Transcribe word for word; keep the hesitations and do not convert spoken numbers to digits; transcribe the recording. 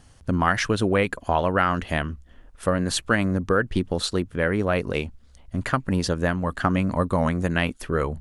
The marsh was awake all around him, for in the spring the bird people sleep very lightly, and companies of them were coming or going the night through.